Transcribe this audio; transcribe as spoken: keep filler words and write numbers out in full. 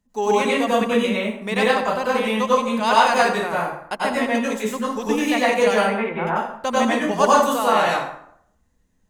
Courier company ਨੇ ਮੇਰਾ ਪੱਤਰ ਦੇਣ ਤੋਂ ਇਨਕਾਰ ਕਰ ਦਿੱਤਾ ਅਤੇ ਮੈਨੂੰ ਇਸ ਨੂੰ ਖੁਦ ਹੀ ਲੈ ਕੇ ਜਾਣ ਲਈ ਕਿਹਾ ਤਾਂ ਮੈਨੂੰ ਬਹੁਤ ਗੁੱਸਾ ਆਇਆ।